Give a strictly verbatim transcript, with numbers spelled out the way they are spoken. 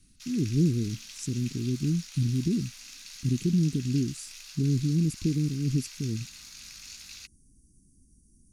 He was really, said Uncle Wiggily, and he did. But he couldn't get loose. Well, he almost pulled out all his fur.